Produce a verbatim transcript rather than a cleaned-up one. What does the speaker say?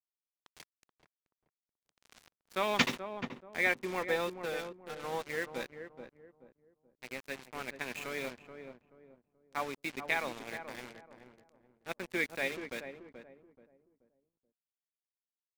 So, so, so I got a few more bales to unroll here, but I guess I just wanted to kind of show you how we feed the cattle in the winter time. Nothing too exciting, but